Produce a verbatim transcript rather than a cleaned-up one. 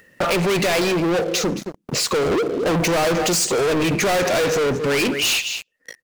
every day you walked to school or drove to school and you drove over a bridge,